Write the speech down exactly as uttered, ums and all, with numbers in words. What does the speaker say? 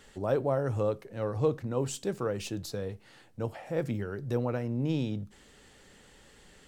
Light wire hook, or hook no stiffer I should say, no heavier than what I need.